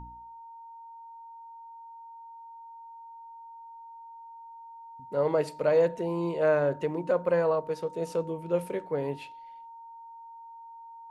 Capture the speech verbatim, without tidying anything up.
Não, mas praia tem, ah, tem muita praia lá, o pessoal tem essa dúvida frequente.